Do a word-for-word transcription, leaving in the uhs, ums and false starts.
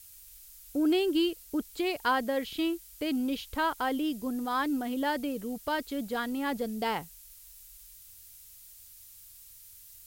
उ'नें गी उच्चे आदर्शें ते निश्ठा आह्‌ली गुणवान महिला दे रूपा च जानेआ जंदा ऐ।